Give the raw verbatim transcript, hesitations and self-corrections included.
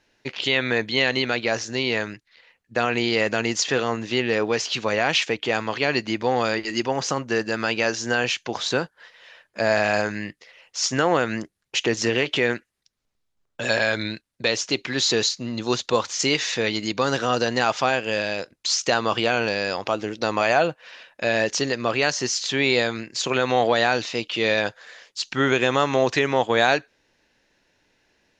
qui aime bien aller magasiner euh, dans les, euh, dans les différentes villes euh, où est-ce qu'il voyage. Fait qu'à Montréal, il y a des bons, euh, il y a des bons centres de, de magasinage pour ça. Euh, Sinon, euh, je te dirais que euh, ben, si t'es plus euh, niveau sportif, euh, il y a des bonnes randonnées à faire. Euh, si t'es à Montréal, euh, on parle de juste de Montréal. Euh, tu sais, le- Montréal, c'est situé euh, sur le Mont-Royal, fait que euh, tu peux vraiment monter le Mont-Royal.